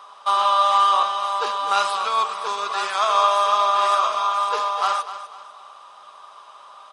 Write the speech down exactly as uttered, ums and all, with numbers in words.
مظلوم بودی